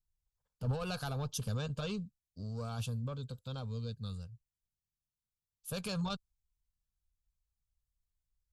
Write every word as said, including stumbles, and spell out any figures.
طب اقول لك على ماتش كمان طيب، وعشان برضو تقتنع بوجهة نظري. فاكر ماتش